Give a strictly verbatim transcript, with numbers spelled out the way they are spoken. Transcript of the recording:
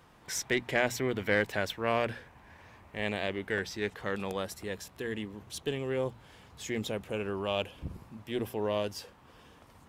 spade caster with a Veritas rod, and an Abu Garcia Cardinal S T X thirty spinning reel, Streamside Predator rod. Beautiful rods.